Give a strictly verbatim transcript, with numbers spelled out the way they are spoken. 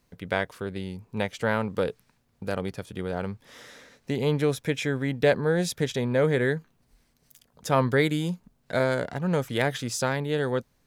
be back for the next round, but that'll be tough to do without him. The Angels pitcher Reed Detmers pitched a no-hitter. Tom Brady, uh, I don't know if he actually signed yet or what